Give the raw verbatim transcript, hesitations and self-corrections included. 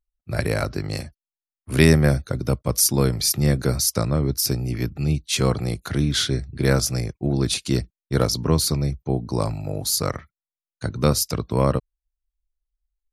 нарядами. Время, когда под слоем снега становятся не видны черные крыши, грязные улочки и разбросанный по углам мусор. Когда с тротуаров